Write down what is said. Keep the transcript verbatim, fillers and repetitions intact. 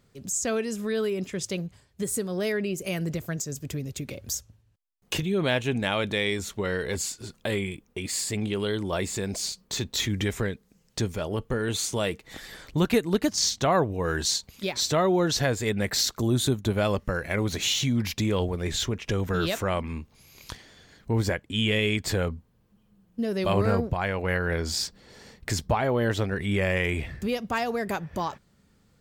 So it is really interesting, the similarities and the differences between the two games. Can you imagine nowadays where it's a a singular license to two different developers? Like, look at look at Star Wars. Yeah. Star Wars has an exclusive developer, and it was a huge deal when they switched over yep. from, what was that, E A to... No, they oh, were... Oh, no, BioWare is... Because BioWare's under E A. Yeah, BioWare got bought